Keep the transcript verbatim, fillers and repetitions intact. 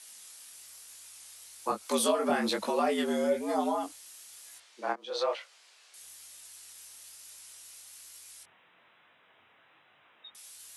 Bak bu zor bence. Kolay gibi görünüyor ama bence zor.